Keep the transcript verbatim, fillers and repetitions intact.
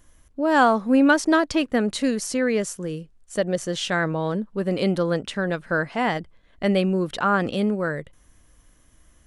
"Well, we must not take them too seriously," said Missus Charmon, with an indolent turn of her head, and they moved on inward.